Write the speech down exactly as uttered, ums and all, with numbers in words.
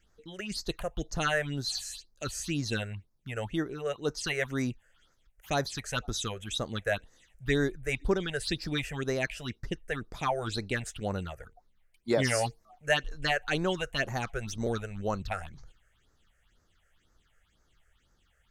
at least a couple times a season, you know, here, let's say every five, six episodes or something like that, they they put them in a situation where they actually pit their powers against one another. Yes. You know, that, that I know that that happens more than one time.